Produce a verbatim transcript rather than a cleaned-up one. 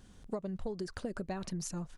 Robin pulled his cloak about himself.